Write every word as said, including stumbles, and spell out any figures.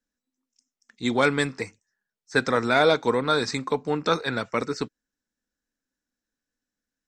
Igualmente, se traslada la corona de cinco puntas en la parte superior.